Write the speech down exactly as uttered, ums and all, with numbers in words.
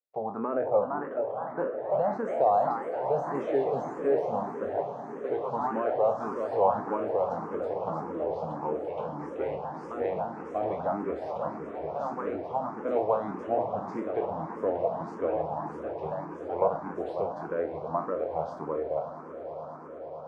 For the Monaco. But that aside, this issue is personal for him. Because my brother, so I have one brother who was involved in the games. I'm the youngest son. In a way, Tom protected him from what was going on in the games. A lot of people still today, my brother passed away about